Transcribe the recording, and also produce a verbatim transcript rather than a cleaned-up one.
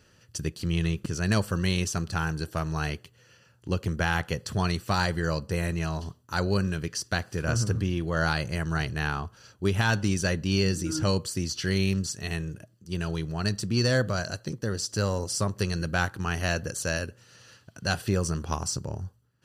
to the community. Because I know for me, sometimes if I'm like looking back at twenty-five-year-old Daniel, I wouldn't have expected us mm-hmm. to be where I am right now. We had these ideas, these mm-hmm. hopes, these dreams, and, you know, we wanted to be there. But I think there was still something in the back of my head that said, that feels impossible.